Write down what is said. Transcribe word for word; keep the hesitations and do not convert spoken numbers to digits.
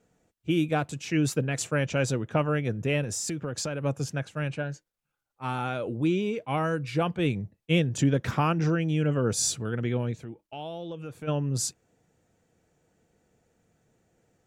He got to choose the next franchise that we're covering, and Dan is super excited about this next franchise. Uh, we are jumping into the Conjuring universe. We're going to be going through all of the films